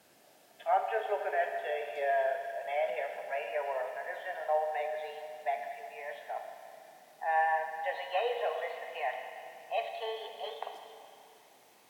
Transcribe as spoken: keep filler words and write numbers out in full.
I'm just looking at a, uh, an ad here from Radio World. Now, this is in an old magazine back a few years ago. Uh, there's a Yaeso listed here. F T eight